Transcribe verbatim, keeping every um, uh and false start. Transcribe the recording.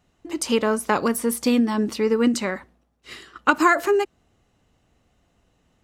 potatoes that would sustain them through the winter. Apart from the